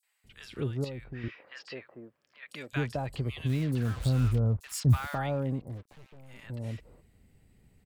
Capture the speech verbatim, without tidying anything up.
is really, is really to, to is to, to you know, give, give back, back to the community, to the community in terms of inspiring and, and